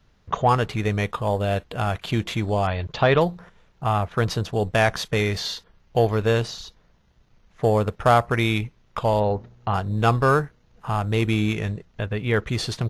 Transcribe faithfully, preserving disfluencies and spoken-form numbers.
quantity, they may call that uh, Q T Y. And title, uh, for instance, we'll backspace over this. For the property called uh, number, uh, maybe in uh, the E R P system